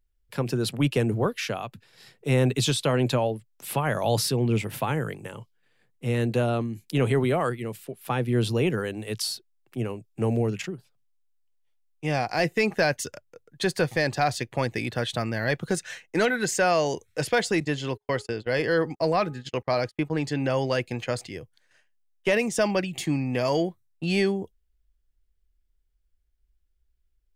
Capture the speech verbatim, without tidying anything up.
come to this weekend workshop, and it's just starting to all fire. All cylinders are firing now. And, um, you know, here we are, you know, four, five years later, and it's, you know, no more the truth. Yeah, I think that's just a fantastic point that you touched on there, right? Because in order to sell, especially digital courses, right, or a lot of digital products, people need to know, like, and trust you. Getting somebody to know you